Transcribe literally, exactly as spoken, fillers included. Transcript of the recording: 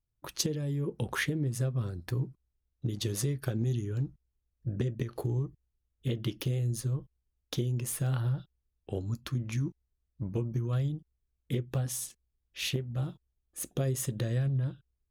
Kukirayo okushemeza abantu ni Jose Chameleone, Bebe Cool, Eddy Kenzo, King Saha, Omutuju, Bobi Wine, Epas, Sheba, Spice Diana,